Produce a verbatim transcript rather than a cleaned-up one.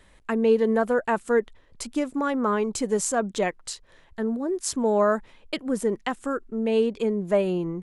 I made another effort to give my mind to the subject, and once more it was an effort made in vain.